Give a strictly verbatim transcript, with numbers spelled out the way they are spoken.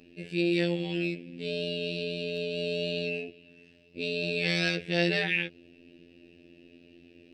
يوم الدين إياك نعبد